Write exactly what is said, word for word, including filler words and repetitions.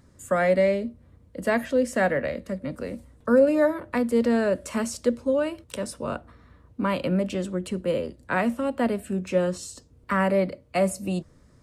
Friday. It's actually Saturday, technically. Earlier, I did a test deploy. Guess what? My images were too big. I thought that if you just added S V